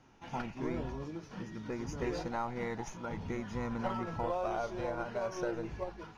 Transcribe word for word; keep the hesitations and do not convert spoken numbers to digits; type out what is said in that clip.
point three is the biggest station out here. This is like Day Gym and then we point five there, Honda seven.